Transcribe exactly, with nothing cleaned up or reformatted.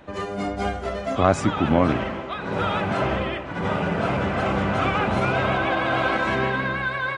Clássico mole.